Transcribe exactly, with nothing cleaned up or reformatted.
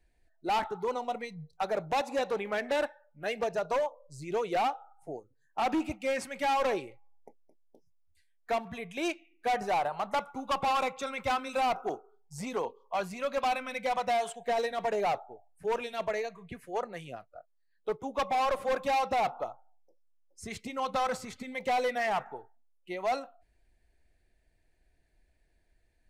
Last दो number में अगर बच गया तो रिमाइंडर, नहीं बचा तो जीरो या फोर। अभी के केस में क्या हो रही है, कंप्लीटली कट जा रहा है, मतलब टू का पावर एक्चुअल में क्या मिल रहा है आपको, जीरो। और जीरो के बारे में मैंने क्या बताया, उसको क्या लेना पड़ेगा आपको, फोर लेना पड़ेगा, क्योंकि फोर नहीं आता। तो टू का पावर फोर क्या होता है आपका, सिक्सटीन होता है। और सिक्सटीन में क्या लेना है आपको, केवल